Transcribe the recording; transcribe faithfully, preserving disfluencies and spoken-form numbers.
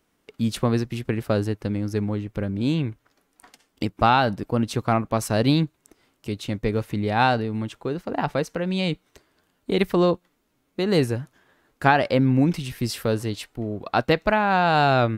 E tipo, uma vez eu pedi pra ele fazer também uns emojis pra mim. E pá, quando tinha o canal do Passarinho, que eu tinha pego afiliado e um monte de coisa, eu falei, ah, faz pra mim aí. E ele falou, beleza. Cara, é muito difícil de fazer, tipo, até pra...